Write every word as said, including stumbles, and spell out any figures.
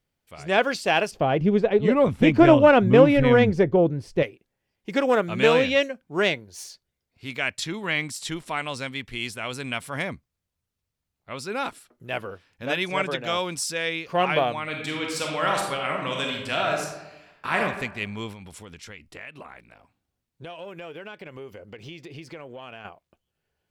He's never satisfied. He was. You don't think he could have won a million rings at Golden State? He could have won a, a million. million rings. He got two rings, two Finals M V Ps. That was enough for him. That was enough. Never. And That's then he wanted to enough. go and say, Crumb I want to do it somewhere else, but I don't know that he does. I don't think they move him before the trade deadline, though. No, oh, no, they're not going to move him, but he's, he's going to want out.